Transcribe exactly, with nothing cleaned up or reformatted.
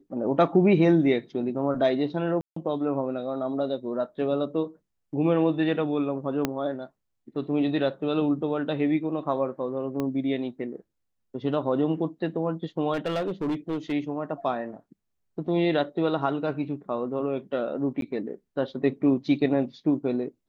মানে ওটা খুবই হেলদি অ্যাকচুয়ালি, তোমার ডাইজেশনেরও প্রবলেম হবে না। কারণ আমরা দেখো রাত্রেবেলা তো ঘুমের মধ্যে যেটা বললাম হজম হয় না। তো তুমি যদি রাত্রেবেলা উল্টো পাল্টা হেভি কোনো খাবার খাও, ধরো তুমি বিরিয়ানি খেলে, তো সেটা হজম করতে তোমার যে সময়টা লাগে শরীর তো সেই সময়টা পায় না। তো তুমি রাত্রিবেলা হালকা কিছু খাও, ধরো একটা রুটি খেলে, তার সাথে একটু চিকেনের স্টু খেলে,